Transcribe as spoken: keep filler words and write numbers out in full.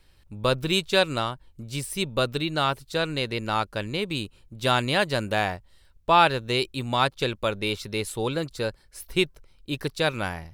बद्री झरना, जिसी बद्रीनाथ झरने दे नांऽ कन्नै बी जानेआ जंदा ऐ, भारत दे हिमाचल प्रदेश दे सोलन च स्थित इक झरना ऐ।